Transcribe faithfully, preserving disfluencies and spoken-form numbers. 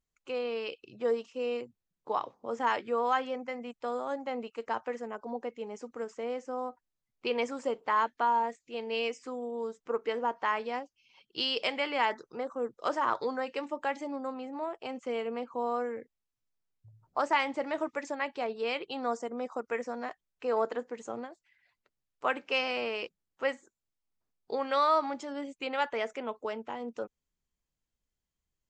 que yo dije, wow, o sea, yo ahí entendí todo, entendí que cada persona como que tiene su proceso, tiene sus etapas, tiene sus propias batallas y en realidad mejor, o sea, uno hay que enfocarse en uno mismo, en ser mejor, o sea, en ser mejor persona que ayer y no ser mejor persona que otras personas, porque pues uno muchas veces tiene batallas que no cuenta, entonces